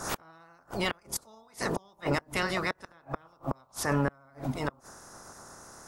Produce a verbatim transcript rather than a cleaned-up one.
uh, you know, it's always evolving until you get to that ballot box and, uh, you know,